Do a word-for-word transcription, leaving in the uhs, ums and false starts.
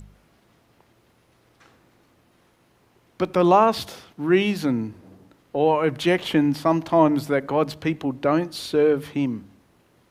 But the last reason or objection sometimes that God's people don't serve Him